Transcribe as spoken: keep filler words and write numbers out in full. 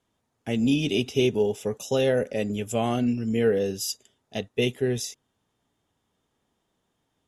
I need a table for Claire and Yvonne Ramirez at Baker's.